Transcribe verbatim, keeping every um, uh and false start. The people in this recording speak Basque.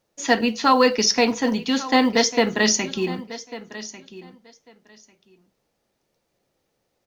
zerbitzu hauek eskaintzen dituzten beste enpresekin.